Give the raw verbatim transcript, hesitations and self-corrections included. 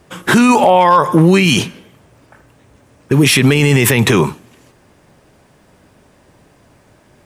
Who are we that we should mean anything to them?